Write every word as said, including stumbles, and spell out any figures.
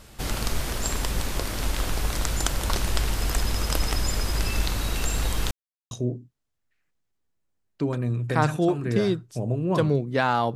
คุตัวหนึ่งเป็นคาช่างคุซ่อมเรือที่หัวม่วงจมูกยาว